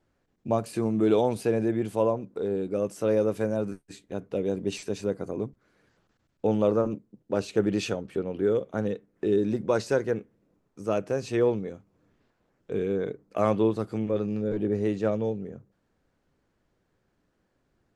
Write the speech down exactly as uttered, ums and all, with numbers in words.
Maksimum böyle on senede bir falan e, Galatasaray ya da Fener'de, hatta yani Beşiktaş'ı da katalım. Onlardan başka biri şampiyon oluyor. Hani e, lig başlarken zaten şey olmuyor. E, Anadolu takımlarının öyle bir heyecanı olmuyor.